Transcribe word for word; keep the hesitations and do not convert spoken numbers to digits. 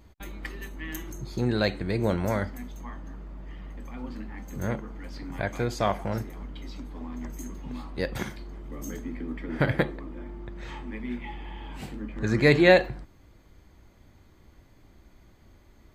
You seem to like the big one more. Oh, back to the soft one. Yep. Well, maybe you can return the one day. Maybe I can return. Is it good yet?